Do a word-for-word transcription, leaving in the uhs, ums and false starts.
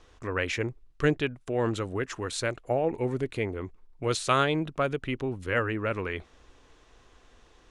declaration, printed forms of which were sent all over the kingdom, was signed by the people very readily.